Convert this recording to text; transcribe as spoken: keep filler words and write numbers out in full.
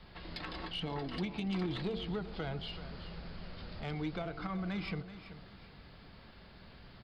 So we can use this rip fence, and we got a combination